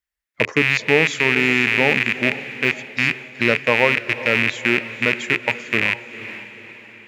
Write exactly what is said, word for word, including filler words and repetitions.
(Applaudissements sur les bancs du groupe F I). La parole est à Monsieur Mathieu Orphelin.